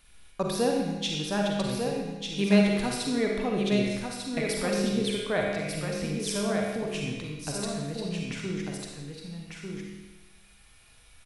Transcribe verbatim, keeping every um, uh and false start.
Observing that she was agitated, he made a customary apology, expressing his regret expressing his so unfortunate as to commit an intrusion.